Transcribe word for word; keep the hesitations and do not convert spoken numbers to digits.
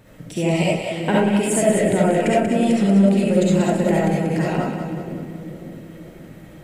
किया है। अमेरिकी सदर डोनाल्ड ट्रंप ने हमलों की वजूहात बताते हुए कहा,